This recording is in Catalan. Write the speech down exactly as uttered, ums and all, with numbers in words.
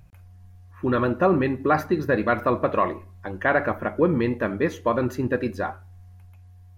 Fonamentalment plàstics derivats del petroli, encara que freqüentment també es poden sintetitzar.